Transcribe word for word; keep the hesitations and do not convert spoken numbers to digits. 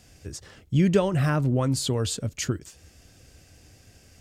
You don't have one source of truth.